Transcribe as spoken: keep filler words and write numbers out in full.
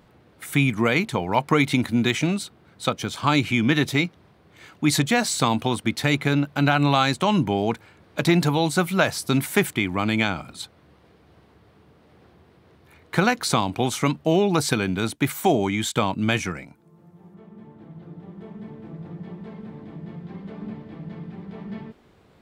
feed rate or operating conditions, such as high humidity, we suggest samples be taken and analysed on board at intervals of less than fifty running hours. Collect samples from all the cylinders before you start measuring.